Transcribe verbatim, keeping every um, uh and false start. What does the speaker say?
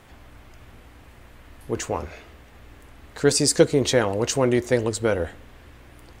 Which one? Chrissy's Cooking Channel. Which one do you think looks better?